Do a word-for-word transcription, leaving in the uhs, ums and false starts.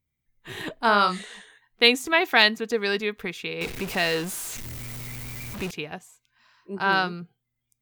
um, thanks to my friends, which I really do appreciate because B T S. Mm-hmm. Um,